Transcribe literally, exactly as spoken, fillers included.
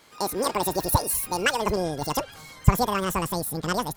Es miércoles dieciséis de mayo del dos mil dieciocho. Son las siete de la mañana, son las seis en Canarias.